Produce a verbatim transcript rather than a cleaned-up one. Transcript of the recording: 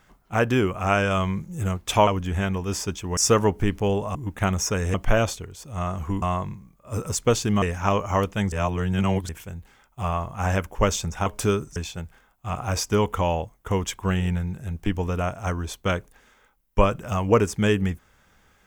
I do. I, um, you know, talk, how would you handle this situation? Several people uh, who kind of say, hey, pastors, uh, who, um, especially my, how, how are things out there, you know, and uh, I have questions, how to, uh, I still call Coach Green and, and people that I, I respect. But uh, what it's made me